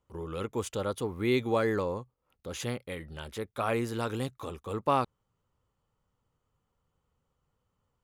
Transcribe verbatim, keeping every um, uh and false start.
रोलरकोस्टराचो वेग वाडलो तशें एडनाचें काळीज लागलें कलकलपाक.